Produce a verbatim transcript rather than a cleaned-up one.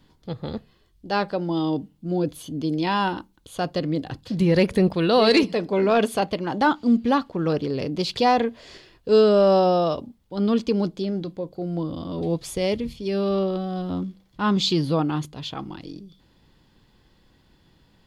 Uh-huh. Dacă mă muți din ea, s-a terminat. Direct în culori? Direct în culori s-a terminat. Da, îmi plac culorile. Deci chiar uh, în ultimul timp, după cum uh, observi, uh, am și zona asta așa mai...